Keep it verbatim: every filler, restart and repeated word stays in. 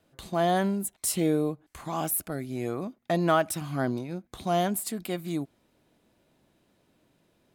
plans to prosper you and not to harm you, plans to give you